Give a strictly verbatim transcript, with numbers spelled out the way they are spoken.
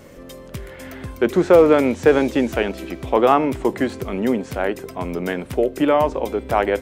The two thousand seventeen scientific program focused on new insight on the main four pillars of the target